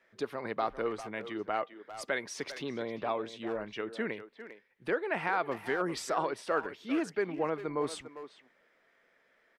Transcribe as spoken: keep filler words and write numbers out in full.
differently about those than I do about spending sixteen million dollars a year on Joe Thuney. They're going to have a very solid starter. He has been one of the most